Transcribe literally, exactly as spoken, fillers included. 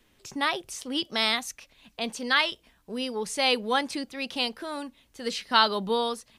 Night sleep mask, and tonight we will say one two three Cancun to the Chicago Bulls.